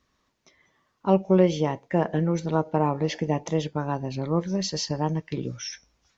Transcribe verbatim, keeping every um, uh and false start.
El col·legiat que, en ús de la paraula, és cridat tres vegades a l'orde, cessarà en aquell ús.